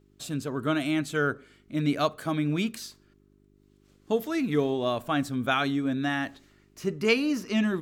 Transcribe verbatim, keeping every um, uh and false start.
questions that we're going to answer in the upcoming weeks. Hopefully you'll uh, find some value in that. Today's interview